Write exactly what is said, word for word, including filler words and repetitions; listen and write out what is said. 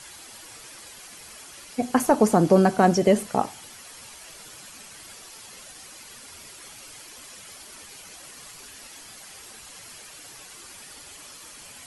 え、あさこさんどんな感じですか？